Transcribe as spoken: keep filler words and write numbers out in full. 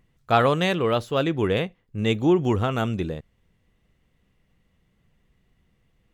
কাৰণে লৰা-ছোৱালীবোৰে নেগুৰ বুঢ়া নাম দিলে